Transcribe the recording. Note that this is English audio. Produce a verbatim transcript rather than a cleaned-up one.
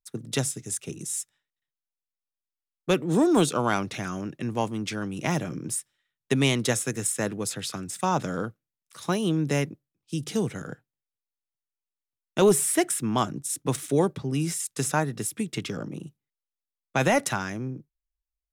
with Jessica's case. But rumors around town involving Jeremy Adams, the man Jessica said was her son's father, claimed that he killed her. It was six months before police decided to speak to Jeremy. By that time,